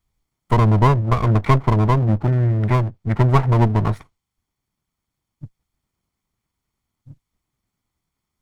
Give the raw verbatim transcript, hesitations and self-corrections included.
في رمضان، لا المكان في رمضان بيكون جامد، بيكون زحمة جدا أصلا.